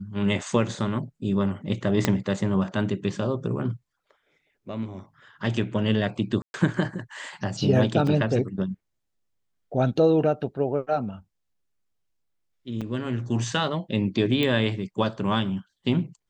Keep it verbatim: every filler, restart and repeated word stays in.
un esfuerzo, ¿no? Y bueno, esta vez se me está haciendo bastante pesado, pero bueno, vamos, hay que ponerle actitud. Así no hay que quejarse, Ciertamente. porque, bueno. ¿Cuánto dura tu programa? Y bueno, el cursado en teoría es de cuatro años, ¿sí?